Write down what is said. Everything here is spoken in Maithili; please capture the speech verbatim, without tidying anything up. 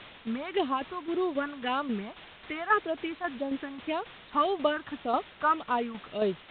मेघहातुबुरु वन गाम में तेरह प्रतिशत जनसंख्या छओ वर्ष सँ कम आयुक अछि।